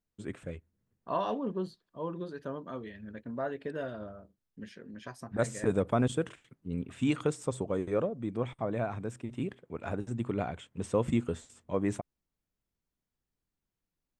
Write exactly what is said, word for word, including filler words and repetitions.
جزء كفايه. اه اول جزء، اول جزء تمام قوي يعني، لكن بعد كده مش مش احسن حاجه بس يعني. ذا بانشر يعني في قصه صغيره بيدور حواليها احداث كتير، والاحداث دي كلها اكشن، بس هو في قصه، هو بيسعى